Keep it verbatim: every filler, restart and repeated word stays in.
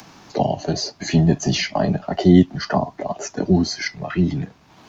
Dorfes befindet sich ein Raketenstartplatz der russischen Marine.